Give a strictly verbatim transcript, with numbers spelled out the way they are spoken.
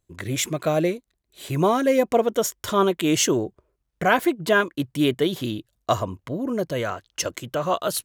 ग्रीष्मकाले हिमालयपर्वतस्थानकेषु traffic jam इत्येतैः अहं पूर्णतया चकितः अस्मि।